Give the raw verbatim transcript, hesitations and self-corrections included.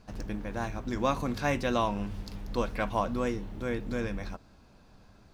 อาจจะเป็นไปได้ครับหรือว่าคนไข้จะลองตรวจกระเพาะด้วยด้วยด้วยเลยไหมครับ